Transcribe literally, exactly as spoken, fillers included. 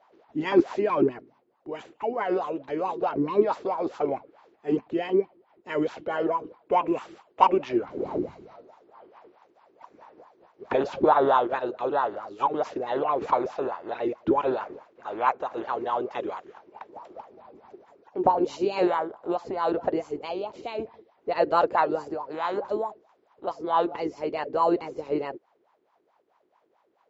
Lencioni was always a lot da minha solução em quem eu espero todos, todo dia. Eu espero a vitória, vamos celebrar a felicidade, a vitória, a data da reunião anterior. Bom dia, o senhor presidente, vereador Carlos de Orlando, o senhor presidente e presidente.